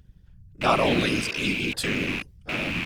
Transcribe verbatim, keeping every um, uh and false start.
not only is it easy to um,